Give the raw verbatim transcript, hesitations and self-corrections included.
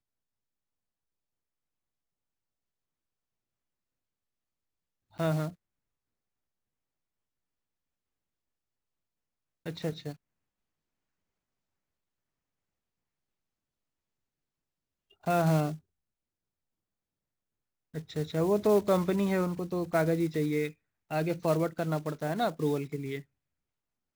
हाँ हाँ। अच्छा अच्छा। हाँ हाँ। अच्छा अच्छा, वो तो कंपनी है, उनको तो कागज ही चाहिए, आगे फॉरवर्ड करना पड़ता है ना अप्रूवल के लिए।